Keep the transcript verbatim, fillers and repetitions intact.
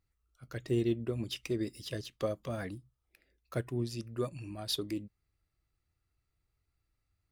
akateereddwa mu kikebe ekya kipaapaali katuuziddwa mu maaso g'edduuka.